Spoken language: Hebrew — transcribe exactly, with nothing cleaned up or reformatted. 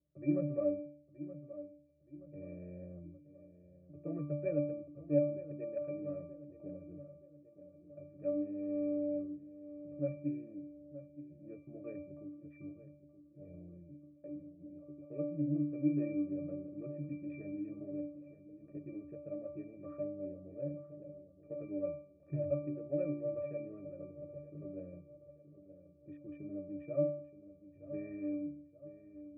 ועם הזמן, ועם הזמן, ועם הזמן, בתור מטפל אתה מתפתח ומתקדם יחד עם המקום הזה. אז גם נכנסתי להיות מורה, לקורס מורה. יכולות לימוד תמיד היו לי, אבל לא ציפיתי שאני אהיה מורה. כשהייתי בבית ספר אמרתי, אני בחיים לא אהיה מורה, צחוק הגורל. הלכתי את המורה ומה שאני אוהב, אבל לפחות לא בקשקוש שמלמדים שם.